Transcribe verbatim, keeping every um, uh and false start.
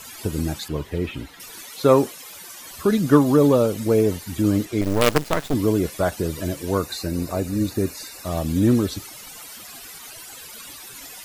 to the next location. So pretty guerrilla way of doing aiding well, but it's actually really effective and it works. And I've used it um, numerous